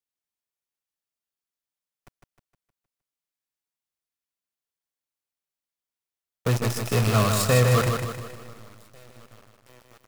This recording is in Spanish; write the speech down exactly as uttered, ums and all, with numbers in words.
Pues es que no sé, porque